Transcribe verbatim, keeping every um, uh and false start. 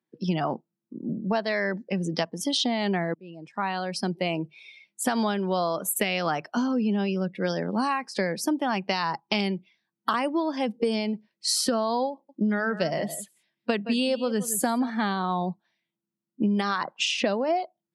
you know, whether it was a deposition or being in trial or something, someone will say like, oh, you know, you looked really relaxed or something like that. And I will have been so nervous, nervous but, but be able, able to, to somehow not show it